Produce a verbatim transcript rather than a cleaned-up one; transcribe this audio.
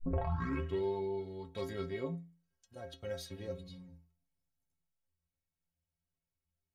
Το, το δύο δύο. Εντάξει, μπορεί να συμβεί αυτό.